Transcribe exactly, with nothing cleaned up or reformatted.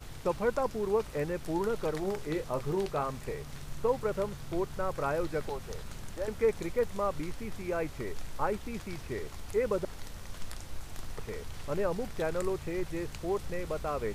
સફળતાપૂર્વક એને પૂર્ણ કરવું એ અઘરું કામ છે. સૌપ્રથમ સ્પોર્ટના પ્રાયોજકો છે, જેમ કે ક્રિકેટમાં બીસીસીઆઈ છે, આઈસીસી છે, એ બધા છે અને અમુક ચેનલો છે જે સ્પોર્ટને બતાવે